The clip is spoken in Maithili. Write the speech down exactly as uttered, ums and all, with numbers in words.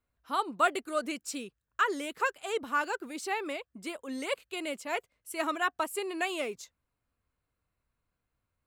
हम बड्ड क्रोधित छी आ लेखक एहि भागक विषयमे जे उल्लेख कयने छथि से हमरा पसिन्न नहि अछि।